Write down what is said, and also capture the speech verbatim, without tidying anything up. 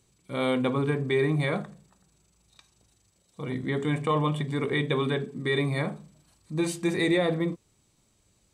uh, double Z bearing here. Sorry, we have to install one six zero eight double Z bearing here. This this area has been